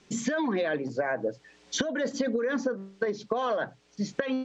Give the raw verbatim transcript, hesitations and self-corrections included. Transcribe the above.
são realizadas. Sobre a segurança da escola, se está